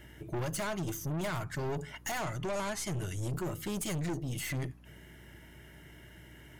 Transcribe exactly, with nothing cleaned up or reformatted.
国加利福尼亚州埃尔多拉县的一个非建制地区。